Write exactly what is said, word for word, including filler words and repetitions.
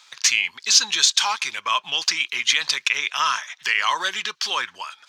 Team isn't just talking about multi-agentic A I. They already deployed one.